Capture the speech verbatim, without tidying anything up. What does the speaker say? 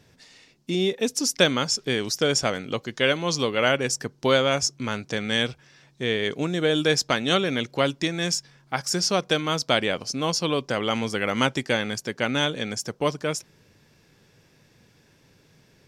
Y estos temas, eh, ustedes saben, lo que queremos lograr es que puedas mantener eh, un nivel de español en el cual tienes acceso a temas variados. No solo te hablamos de gramática en este canal, en este podcast.